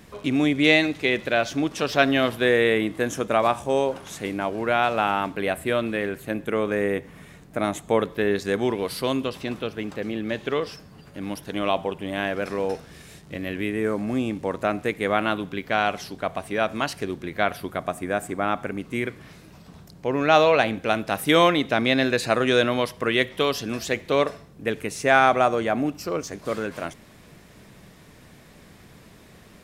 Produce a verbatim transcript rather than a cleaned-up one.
Y muy bien que tras muchos años de intenso trabajo se inaugura la ampliación del centro de transportes de Burgos. Son doscientos veinte mil metros, hemos tenido la oportunidad de verlo en el vídeo, muy importante, que van a duplicar su capacidad, más que duplicar su capacidad, y van a permitir, por un lado, la implantación y también el desarrollo de nuevos proyectos en un sector del que se ha hablado ya mucho, el sector del transporte.